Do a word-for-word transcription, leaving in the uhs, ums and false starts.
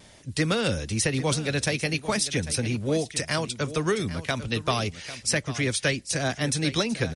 demurred. He said he wasn't going to take any questions, and he walked out of the room, accompanied by Secretary of State uh, Antony Blinken.